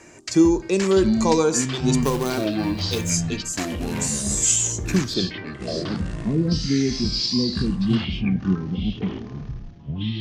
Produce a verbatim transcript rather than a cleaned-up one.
To invert colors in this program, it's it's too simple. All you have to do is just locate this